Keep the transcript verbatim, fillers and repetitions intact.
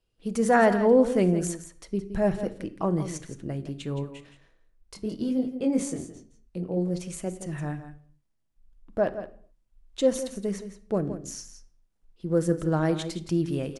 He desired of all things to be perfectly honest with Lady George, to be even innocent in all that he said to her. But just for this once, he was obliged to deviate